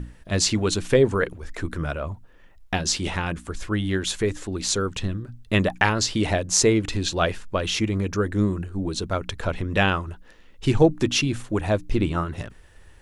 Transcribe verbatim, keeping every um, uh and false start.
as he was a favorite with Cucumetto, as he had for three years faithfully served him, and as he had saved his life by shooting a dragoon who was about to cut him down, he hoped the chief would have pity on him.